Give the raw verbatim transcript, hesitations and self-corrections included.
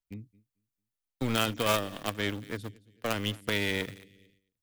un alto a, a Perú. Eso para mí fue